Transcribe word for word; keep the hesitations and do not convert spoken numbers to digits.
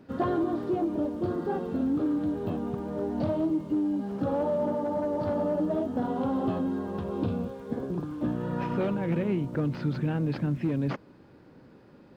Estamos siempre juntos a ti, en tu soledad. Zona Grey con sus grandes canciones.